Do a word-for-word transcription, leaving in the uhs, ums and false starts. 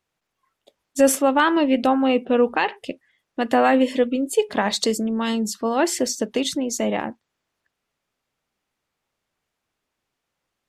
За словами відомої перукарки, металеві гребінці краще знімають з волосся статичний заряд.